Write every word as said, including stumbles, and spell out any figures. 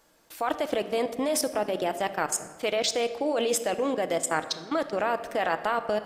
Foarte frecvent nesupravegheați acasă, firește cu o listă lungă de sarcini, măturat, cărat apă,